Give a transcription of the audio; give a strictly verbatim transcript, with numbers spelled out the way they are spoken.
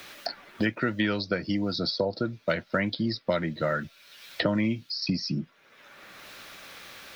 Dick reveals that he was assaulted by Frankie's bodyguard, Tony Ceci.